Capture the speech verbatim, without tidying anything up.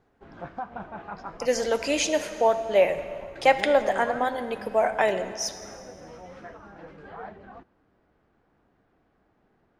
It is the location of Port Blair, capital of the Andaman and Nicobar Islands.